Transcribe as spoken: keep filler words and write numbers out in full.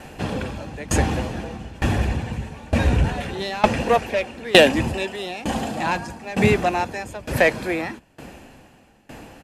तो अब देख सकते हो ये यहाँ पूरा फैक्ट्री है, जितने भी हैं यहाँ जितने भी बनाते हैं सब फैक्ट्री हैं।